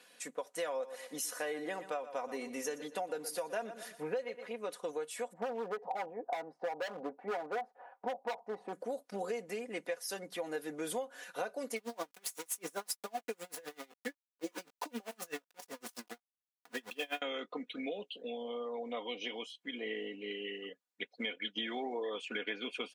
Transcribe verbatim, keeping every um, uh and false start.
supporters israéliens par, par des, des habitants d'Amsterdam. Vous avez pris votre voiture, vous vous êtes rendu à Amsterdam depuis Anvers pour porter secours, pour aider les personnes qui en avaient besoin. Racontez-nous un peu ces instants que vous avez vécus et, et comment vous avez pris ces décisions. Eh bien, euh, comme tout le monde, on, on a j'ai reçu les, les, les premières vidéos euh, sur les réseaux sociaux